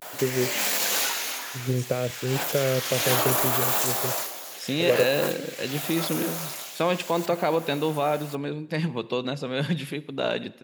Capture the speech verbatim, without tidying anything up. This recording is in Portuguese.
Depois juntar assim, ficar passando por tudo. Sim, Agora... é, é difícil mesmo. Principalmente quando tu acaba tendo vários ao mesmo tempo. Eu tô nessa mesma dificuldade.